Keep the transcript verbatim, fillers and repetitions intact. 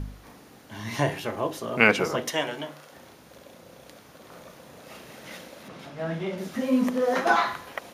I sure hope so. Yeah, sure. It's like ten, isn't it? I gotta get this team set up.